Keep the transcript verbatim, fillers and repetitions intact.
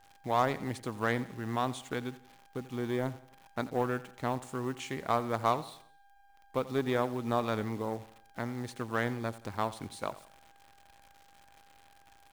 Why Mister Vrain remonstrated with Lydia and ordered Count Ferrucci out of the house, but Lydia would not let him go, and Mister Vrain left the house himself.